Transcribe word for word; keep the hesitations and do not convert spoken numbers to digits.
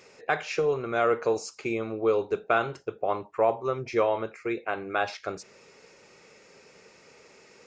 The actual numerical scheme will depend upon problem geometry and mesh construction.